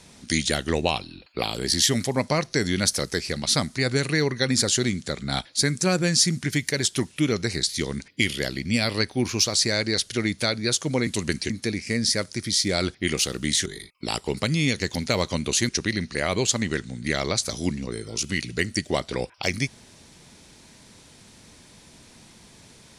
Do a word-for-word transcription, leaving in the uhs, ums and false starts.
Villa Global. La decisión forma parte de una estrategia más amplia de reorganización interna centrada en simplificar estructuras de gestión y realinear recursos hacia áreas prioritarias como la inteligencia artificial y los servicios. La compañía, que contaba con doscientos mil empleados a nivel mundial hasta junio de dos mil veinticuatro, ha indicado